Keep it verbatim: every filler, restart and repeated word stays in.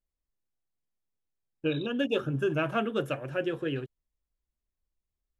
对，那那就很正常。他如果早，他就会有。